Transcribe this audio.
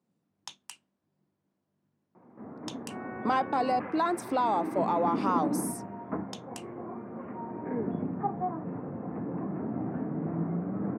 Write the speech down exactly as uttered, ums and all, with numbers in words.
My paale plant flower for our house.